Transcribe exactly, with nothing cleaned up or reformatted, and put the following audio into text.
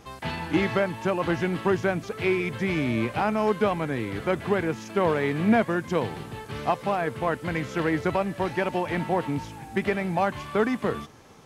Event Television presents A D Anno Domini, the greatest story never told. A five-part miniseries of unforgettable importance beginning March thirty-first.